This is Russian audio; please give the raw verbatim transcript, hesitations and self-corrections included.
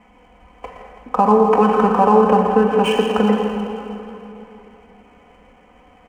Корова, польская корова танцует с ошибками.